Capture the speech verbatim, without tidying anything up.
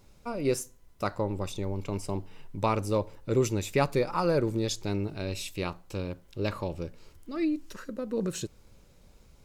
a jest taką właśnie łączącą bardzo różne światy, ale również ten świat lechowy. No i to chyba byłoby wszystko.